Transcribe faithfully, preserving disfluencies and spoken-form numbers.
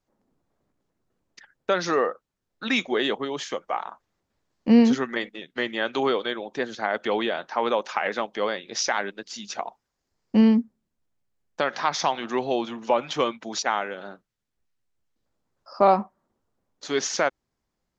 但是厉鬼也会有选拔，就嗯是每年每年都会有那种电视台表演，他会到台上表演一个吓人的技巧，嗯，但是他上去之后就完全不吓人，呵，所以赛